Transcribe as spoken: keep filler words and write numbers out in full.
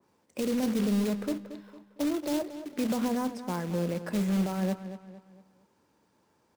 elma dilimi yapıp onu da bir baharat var böyle kajun baharatı.